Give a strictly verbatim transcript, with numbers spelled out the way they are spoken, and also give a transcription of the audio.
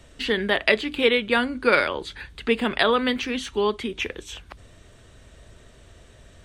that educated young girls to become elementary school teachers.